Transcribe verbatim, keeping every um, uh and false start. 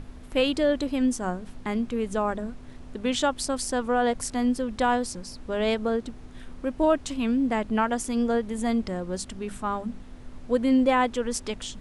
Fatal to himself and to his order, the bishops of several extensive dioceses were able to report to him that not a single dissenter was to be found within their jurisdiction.